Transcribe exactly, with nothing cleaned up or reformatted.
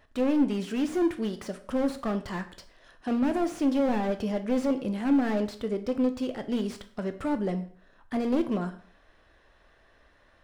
During these recent weeks of close contact, her mother's singularity had risen in her mind to the dignity at least of a problem, an enigma.